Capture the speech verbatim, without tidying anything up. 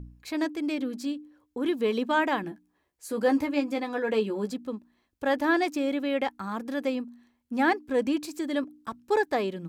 ഭക്ഷണത്തിൻറെ രുചി ഒരു വെളിപാടാണ്. സുഗന്ധവ്യഞ്ജനങ്ങളുടെ യോജിപ്പും പ്രധാന ചേരുവയുടെ ആർദ്രതയും ഞാൻ പ്രതീക്ഷിച്ചതിലും അപ്പുറത്തായിരുന്നു.